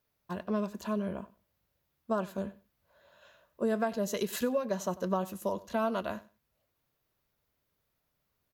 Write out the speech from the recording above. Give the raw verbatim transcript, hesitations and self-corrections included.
Men varför tränar du då? Varför? Och jag verkligen så ifrågasatte varför folk tränade.